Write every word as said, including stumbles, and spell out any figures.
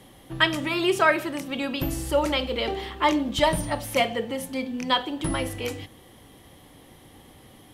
I'm really sorry for this video being so negative. I'm just upset that this did nothing to my skin.